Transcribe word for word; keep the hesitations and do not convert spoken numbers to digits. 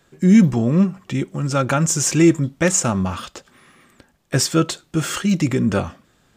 Übung, die unser ganzes Leben besser macht. Es wird befriedigender.